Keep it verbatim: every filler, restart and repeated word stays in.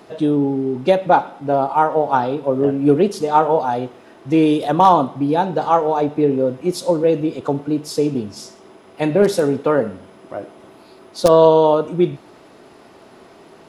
You get back the R O I, or yeah. you reach the R O I, the amount beyond the R O I period, it's already a complete savings. And there's a return. Right. So with